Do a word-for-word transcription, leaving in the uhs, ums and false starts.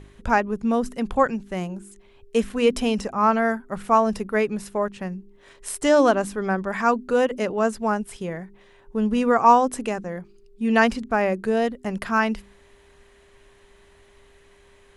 Occupied with most important things, if we attain to honor or fall into great misfortune, still let us remember how good it was once here, when we were all together, united by a good and kind